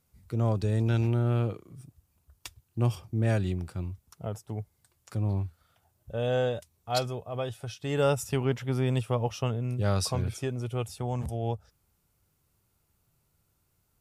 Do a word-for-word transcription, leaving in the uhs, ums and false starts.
Genau, der ihn dann äh, noch mehr lieben kann. Als du. Genau. Äh, also, aber ich verstehe das theoretisch gesehen. Ich war auch schon in ja, komplizierten hilft. Situationen, wo